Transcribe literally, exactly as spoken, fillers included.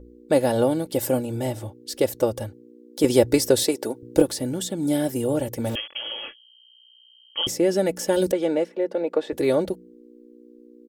«Μεγαλώνω και φρονιμεύω», σκεφτόταν, και η διαπίστωσή του προξενούσε μια αδιόρατη μελαγχολία. Πλησίαζαν εξάλλου τα γενέθλια των εικοσιτριών του.